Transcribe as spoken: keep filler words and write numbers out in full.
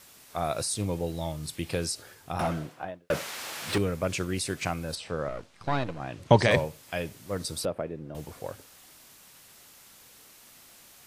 uh, assumable loans, because um, I ended up doing a bunch of research on this for a client of mine. Okay. So I learned some stuff I didn't know before.